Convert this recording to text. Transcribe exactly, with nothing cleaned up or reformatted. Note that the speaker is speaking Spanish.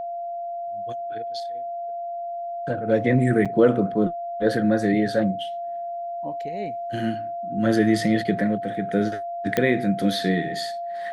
Bueno, debe ser, la verdad ya ni recuerdo, podría ser más de diez años. Ok. Mm, Más de diez años que tengo tarjetas de crédito, entonces